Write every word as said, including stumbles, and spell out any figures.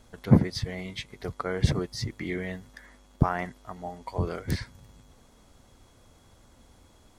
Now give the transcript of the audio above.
North of its range it occurs with Siberian pine among others.